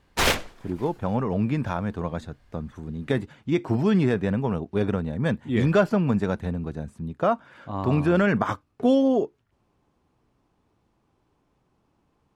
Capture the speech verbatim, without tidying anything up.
그리고 병원을 옮긴 다음에 돌아가셨던 부분이. 그러니까 이게 구분이 돼야 되는 건 왜 그러냐면 예. 인과성 문제가 되는 거지 않습니까? 아. 동전을 맞고